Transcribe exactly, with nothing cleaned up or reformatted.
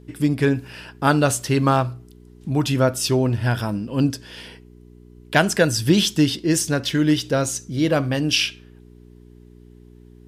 Blickwinkeln an das Thema Motivation heran. Und ganz, ganz wichtig ist natürlich, dass jeder Mensch